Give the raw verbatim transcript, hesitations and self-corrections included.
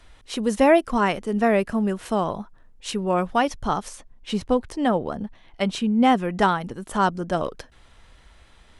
She was very quiet and very comme il faut. She wore white puffs, she spoke to no one, and she never dined at the table d'hôte.